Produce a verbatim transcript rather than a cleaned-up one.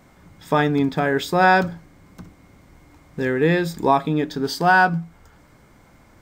find the entire slab. There it is, locking it to the slab.